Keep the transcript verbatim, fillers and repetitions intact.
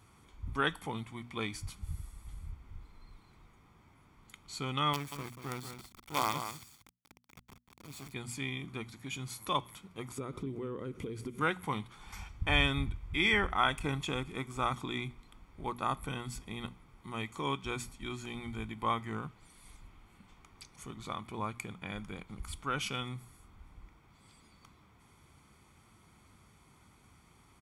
breakpoint we placed. So now if I press plus, as you can see, the execution stopped exactly where I placed the breakpoint. And here I can check exactly what happens in my code just using the debugger. For example, I can add an expression.